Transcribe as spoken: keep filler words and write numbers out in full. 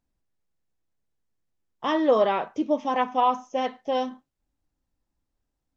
Allora, tipo Farah Fawcett,